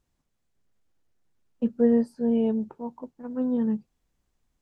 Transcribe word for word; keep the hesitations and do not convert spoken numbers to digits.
Y pues estudié un poco para mañana